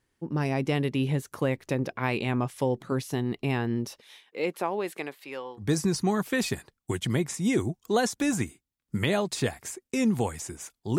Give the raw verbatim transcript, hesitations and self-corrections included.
my identity has clicked and I am a full person, and it's always going to feel business more efficient, which makes you less busy. Mail checks, invoices,